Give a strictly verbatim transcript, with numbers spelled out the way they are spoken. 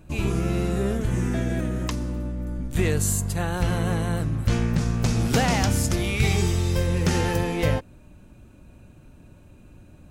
This time last year, yeah.